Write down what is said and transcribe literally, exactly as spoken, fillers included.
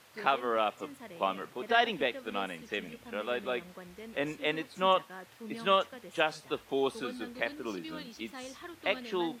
cover-up of climate report dating back to the nineteen seventies. Right? Like, like, and, and it's not it's not just the forces of capitalism, it's actual